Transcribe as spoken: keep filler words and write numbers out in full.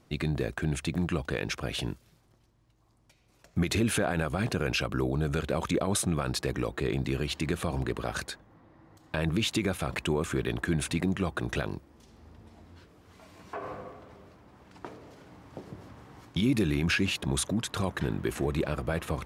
der künftigen Glocke entsprechen. Mithilfe einer weiteren Schablone wird auch die Außenwand der Glocke in die richtige Form gebracht. Ein wichtiger Faktor für den künftigen Glockenklang. Jede Lehmschicht muss gut trocknen, bevor die Arbeit fortgeht.